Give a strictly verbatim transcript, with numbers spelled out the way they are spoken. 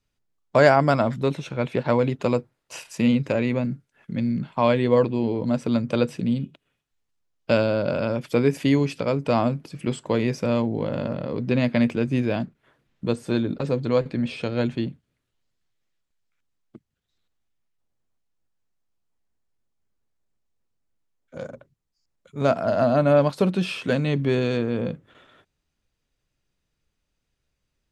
اه يا عم، انا فضلت شغال فيه حوالي ثلاث سنين تقريبا. من حوالي برضو مثلا ثلاث سنين. آه، ابتديت فيه واشتغلت، عملت فلوس كويسة و- والدنيا كانت لذيذة يعني. بس للأسف دلوقتي مش شغال فيه. لا، انا ما اخترتش لاني ب...